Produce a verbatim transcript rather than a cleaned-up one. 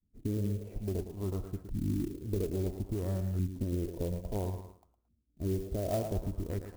Więc berat velocity berat velocity and equal control with pi alpha to x